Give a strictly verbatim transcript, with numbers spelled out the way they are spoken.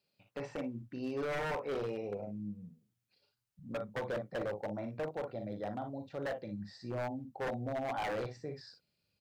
este sentido, eh, porque te lo comento porque me llama mucho la atención cómo a veces